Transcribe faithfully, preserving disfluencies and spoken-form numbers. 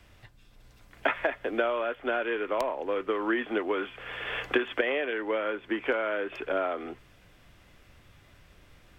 No, that's not it at all. The, the reason it was disbanded was because um,